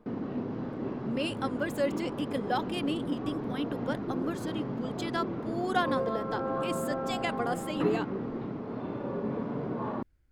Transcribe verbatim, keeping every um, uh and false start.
में अमृतसर च इक लौह्के नेहे ईटिंग पोआइंट उप्पर अमृतसरी कुलचे दा पूरा नंद लैता। एह् सच्चें गै बड़ा स्हेई रेहा।